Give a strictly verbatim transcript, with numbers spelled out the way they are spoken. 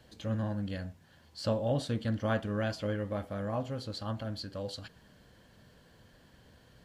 turn on again. So also you can try to restore your Wi-Fi router, so sometimes it also